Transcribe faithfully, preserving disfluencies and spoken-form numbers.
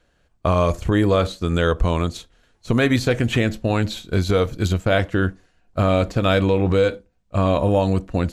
uh, three less than their opponents. So maybe second chance points is a is a factor uh, tonight a little bit, uh, along with points